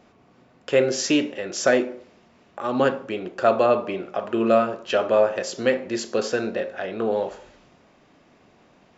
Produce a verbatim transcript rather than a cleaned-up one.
Ken Seet and Shaikh Ahmad Bin Bakar Bin Abdullah Jabbar has Met This Person that I know of